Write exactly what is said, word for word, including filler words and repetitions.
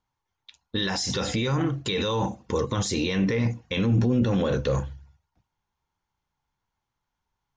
La situación quedó, por consiguiente, en un punto muerto.